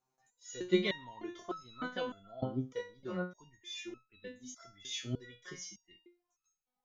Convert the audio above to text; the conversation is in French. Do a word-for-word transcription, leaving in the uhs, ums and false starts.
C'est également le troisième intervenant en Italie dans la production et la distribution d'électricité.